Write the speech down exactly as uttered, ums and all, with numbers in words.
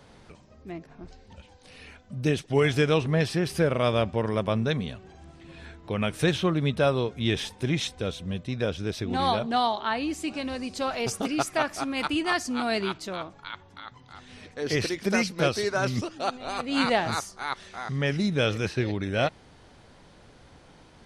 Venga. Después de dos meses cerrada por la pandemia, con acceso limitado y estrictas medidas de seguridad... No, no, ahí sí que no he dicho estrictas medidas, no he dicho... Estrictas, estrictas medidas. medidas. Medidas de seguridad.